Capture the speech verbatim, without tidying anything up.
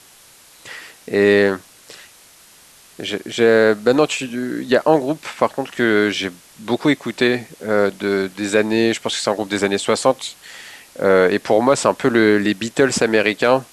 Et j'ai, maintenant, tu, il y a un groupe, par contre, que j'ai beaucoup écouté euh, de, des années, je pense que c'est un groupe des années soixante. Euh, et pour moi, c'est un peu le, les Beatles américains.